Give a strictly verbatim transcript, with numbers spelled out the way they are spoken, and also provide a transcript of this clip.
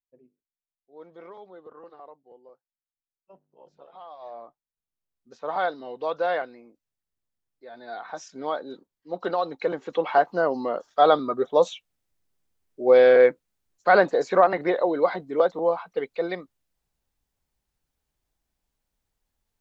غريب. ونبرهم ويبرونا يا رب والله. طب والله. بصراحه بصراحه الموضوع ده يعني يعني حاسس ان هو ممكن نقعد نتكلم فيه طول حياتنا وما فعلا ما بيخلصش. وفعلا تاثيره علينا كبير قوي. الواحد دلوقتي وهو حتى بيتكلم